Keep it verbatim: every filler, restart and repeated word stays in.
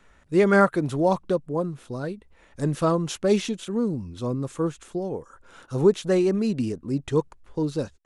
The Americans walked up one flight and found spacious rooms on the first floor, of which they immediately took possession.